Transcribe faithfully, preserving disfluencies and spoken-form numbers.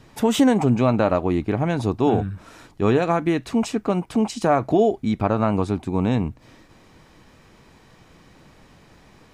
소신은 존중한다라고 얘기를 하면서도 음. 여야가 합의에 퉁칠 건 퉁치자고 이 발언한 것을 두고는